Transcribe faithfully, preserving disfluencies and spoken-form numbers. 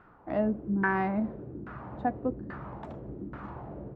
Is my checkbook.